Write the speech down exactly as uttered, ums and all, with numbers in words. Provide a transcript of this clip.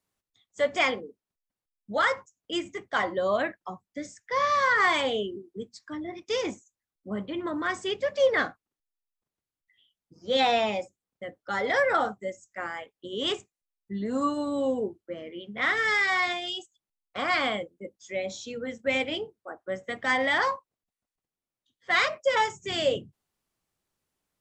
So tell me, what is the color of the sky? Which color it is? What did Mama say to Tina? Yes, the color of the sky is blue. Very nice. And the dress she was wearing, what was the color? Fantastic.